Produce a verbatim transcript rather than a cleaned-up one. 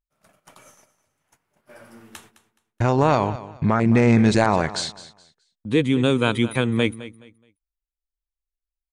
Hello, my name is Alex. Did you know that you can make